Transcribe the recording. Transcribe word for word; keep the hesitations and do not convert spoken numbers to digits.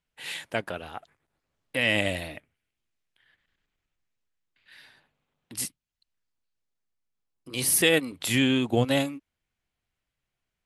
だから、えー、じにせんじゅうごねん